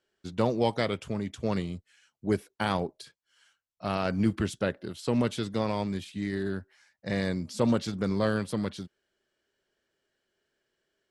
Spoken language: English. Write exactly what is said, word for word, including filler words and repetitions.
Don't walk out of twenty twenty without uh, new perspective. So much has gone on this year, and so much has been learned, so much has